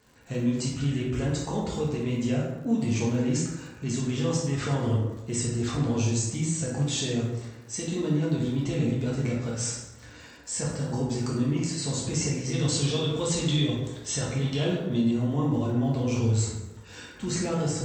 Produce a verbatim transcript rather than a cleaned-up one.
Elle multiplie les plaintes contre des médias ou des journalistes, les obligeant à se défendre. Et se défendre en justice, ça coûte cher. C'est une manière de limiter la liberté de la presse. Certains groupes économiques se sont spécialisés dans ce genre de procédure, certes légale, mais néanmoins moralement dangereuse. Tout cela reste